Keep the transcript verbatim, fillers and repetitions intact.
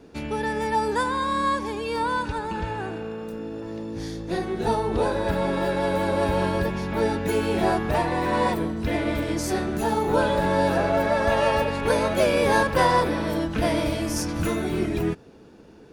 Put a little love in your heart, and the world will be a better place, and the world will be a better place for you.